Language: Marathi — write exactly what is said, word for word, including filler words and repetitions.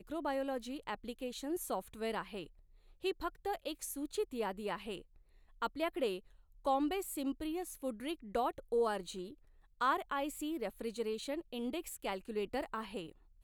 मायक्रोबायोलॉजी ॲप्लिकेशन्स सॉफ्टवेअर आहे. ही फक्त एक सूचित यादी आहे. आपल्याकडे कॉम्बेस सिम्प्रियस FoodRisk dot ORG RIC refrigeration index calculator आहे.